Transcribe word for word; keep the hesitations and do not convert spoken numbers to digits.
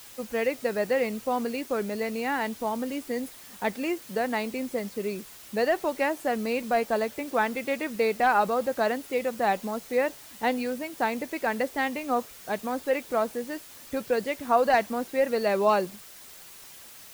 to predict the weather informally for millennia and formally since at least the nineteenth century. Weather forecasts are made by collecting quantitative data about the current state of the atmosphere and using scientific understanding of atmospheric processes to project how the atmosphere will evolve.